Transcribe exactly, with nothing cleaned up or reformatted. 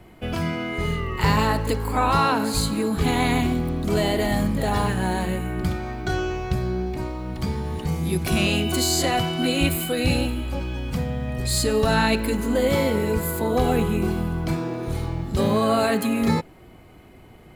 At the cross you hang, bled and died. You came to set me free, so I could live for you. Lord, you